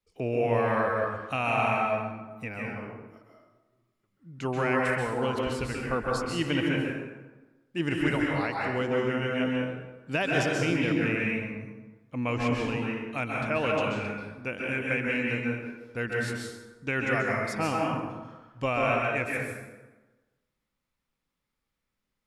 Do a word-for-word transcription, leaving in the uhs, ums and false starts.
or um, you know, direct for a really specific purpose, even if it, even if we don't like the way they're doing it, that doesn't mean they're being emotionally unintelligent. That it may mean that they're just they're driving us home. But if